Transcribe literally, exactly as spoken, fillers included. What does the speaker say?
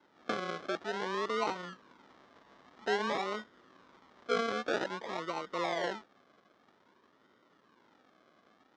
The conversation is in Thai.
อ่านหนังสือพิมพ์วันนี้หรือยังรู้ไหมเรื่องฉันเปิดเป็นข่าวใหญ่ไปแล้ว